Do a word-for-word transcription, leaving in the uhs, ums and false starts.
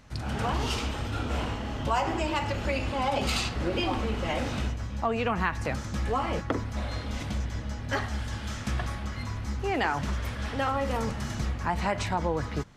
What? Why do they have to prepay? We didn't prepay. Oh, you don't have to. Why? You know. No, I don't. I've had trouble with people.